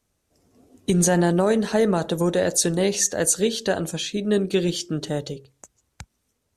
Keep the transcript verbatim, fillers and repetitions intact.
In seiner neuen Heimat wurde er zunächst als Richter an verschiedenen Gerichten tätig.